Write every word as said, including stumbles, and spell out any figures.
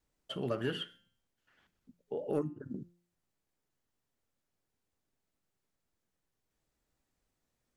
olabilir. O, o-